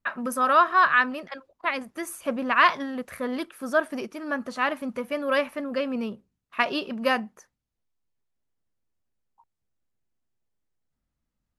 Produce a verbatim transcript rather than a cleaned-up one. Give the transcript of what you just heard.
بصراحة عاملين ألعاب عايز تسحب العقل اللي تخليك في ظرف دقيقتين ما انتش عارف انت فين ورايح فين وجاي منين. حقيقي بجد.